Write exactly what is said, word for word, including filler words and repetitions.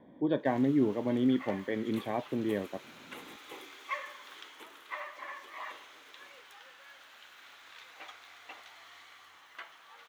ผู้จัดการไม่อยู่ครับวันนี้มีผมเป็นอินชาร์จคนเดียวครับ